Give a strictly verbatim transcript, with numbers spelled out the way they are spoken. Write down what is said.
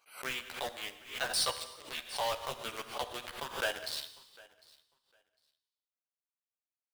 free commune, and subsequently part of the Republic of Venice.